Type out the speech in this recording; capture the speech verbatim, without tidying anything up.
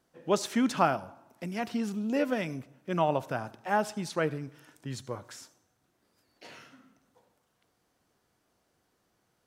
was futile, and yet he's living in all of that as he's writing these books.